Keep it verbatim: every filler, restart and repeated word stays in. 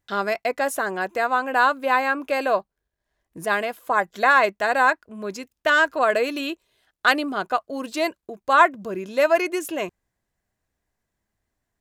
हांवें एका सांगात्यावांगडा व्यायाम केलो, जाणें फाटल्या आयताराक म्हजी तांक वाडयली आनी म्हाका उर्जेन उपाट भरिल्लेवरी दिसलें.